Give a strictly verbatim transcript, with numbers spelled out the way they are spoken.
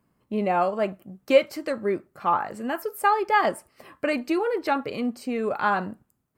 You know, like get to the root cause. And that's what Sally does. But I do want to jump into um,